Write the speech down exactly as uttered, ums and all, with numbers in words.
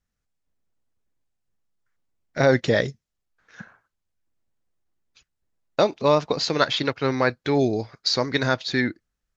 Okay. Um, well, I've got someone actually knocking on my door, so I'm gonna have to